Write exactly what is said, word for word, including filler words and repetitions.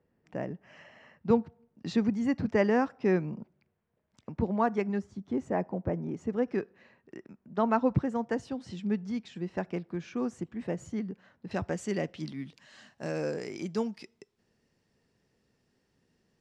Donc, je vous disais tout à l'heure que pour moi, diagnostiquer, c'est accompagner. C'est vrai que dans ma représentation, si je me dis que je vais faire quelque chose, c'est plus facile de faire passer la pilule. Euh, et donc,